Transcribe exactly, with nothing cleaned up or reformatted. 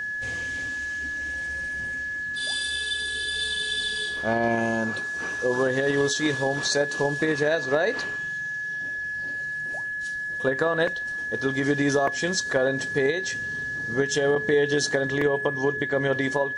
And over here you will see home set homepage as, right? Click on it. It will give you these options. Current page. Whichever page is currently open would become your default